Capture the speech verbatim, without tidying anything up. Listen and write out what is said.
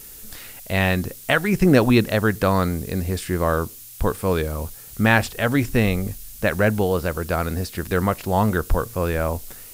And everything that we had ever done in the history of our portfolio matched everything that Red Bull has ever done in the history of their much longer portfolio.